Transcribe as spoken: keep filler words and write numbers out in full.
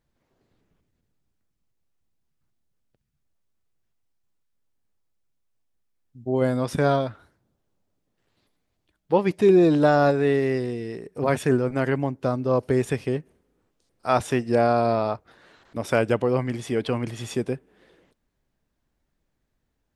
Bueno, o sea, ¿vos viste de la de Barcelona remontando a P S G hace ya, no sé, ya por dos mil dieciocho, dos mil diecisiete?